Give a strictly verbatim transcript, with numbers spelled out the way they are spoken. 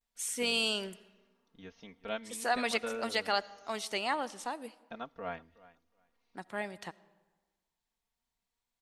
Sim. E assim, pra Você mim tem sabe uma onde é, que- onde é que ela, das. onde tem ela, você sabe? É na Prime. Na Prime, tá?